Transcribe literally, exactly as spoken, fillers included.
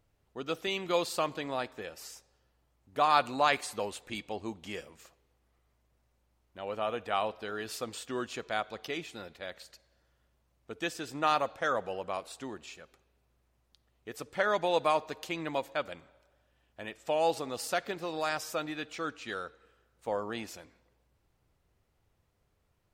where the theme goes something like this: God likes those people who give. Now, without a doubt, there is some stewardship application in the text, but this is not a parable about stewardship. It's a parable about the kingdom of heaven, and it falls on the second to the last Sunday of the church year for a reason.